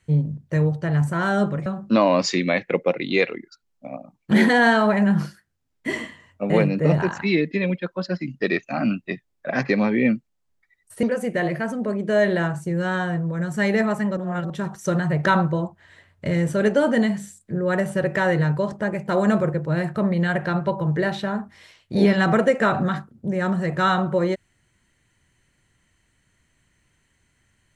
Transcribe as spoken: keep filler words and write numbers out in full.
Sí. ¿Te gusta el asado, por ejemplo? No, sí, maestro parrillero. Yo soy. Ah, uf. Ah, bueno, Ah, bueno, este, entonces ah, sí, eh, tiene muchas cosas interesantes. Gracias, más bien. siempre si te alejas un poquito de la ciudad, en Buenos Aires vas a encontrar muchas zonas de campo. Eh, sobre todo tenés lugares cerca de la costa, que está bueno porque podés combinar campo con playa. Y Uf, en la parte ca- más, digamos, de campo y